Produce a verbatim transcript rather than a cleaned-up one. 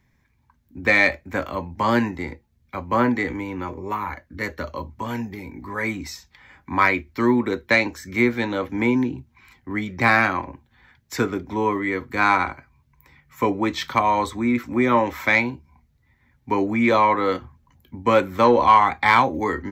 that the abundant, abundant mean a lot, that the abundant grace might through the thanksgiving of many redound to the glory of God, for which cause we we don't faint, but we ought to, but though our outward